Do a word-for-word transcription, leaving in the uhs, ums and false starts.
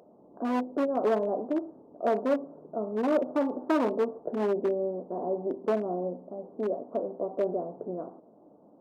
Uh, so yeah, like this, uh, this, um, you know, some some of those cleaning, like I read, then I I see like quite important that I clean up.